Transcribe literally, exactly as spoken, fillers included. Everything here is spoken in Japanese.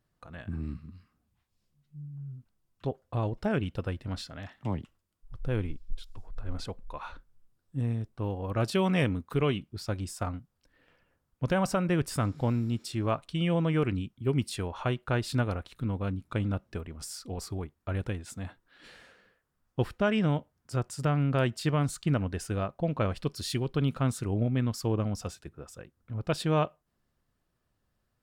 かね。うん、とあお便りいただいてましたね。はい。お便りちょっと答えましょうか。えっとラジオネーム黒いうさぎさん。本山さん、出口さん、こんにちは。金曜の夜に夜道を徘徊しながら聞くのが日課になっております。お、すごい。ありがたいですね。お二人の雑談が一番好きなのですが、今回は一つ仕事に関する重めの相談をさせてください。私は